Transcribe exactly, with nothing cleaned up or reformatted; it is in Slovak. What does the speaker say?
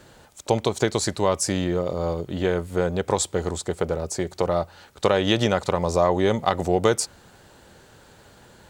v, tomto, v tejto situácii je v neprospech Ruskej federácie, ktorá, ktorá je jediná, ktorá má záujem, ak vôbec,